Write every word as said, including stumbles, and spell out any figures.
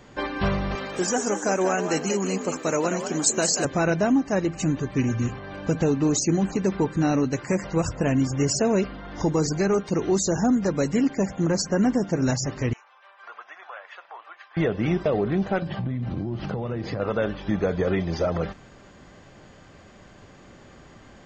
د زهرو کاروان د دې اونۍ په خپرونه کې مستاش لپاره دا مطالب چمتو کړي دي. په تودو سیمو کې د کوکنارو د کښت وخت رانږدې شوی، خو بزګرو تر اوسه هم د بدیل کښت مرسته نه ده ترلاسه کړې. یا دې ته اولین کار چې دوی اوس کولی شي هغه دا چې دوی د اډیارۍ نظام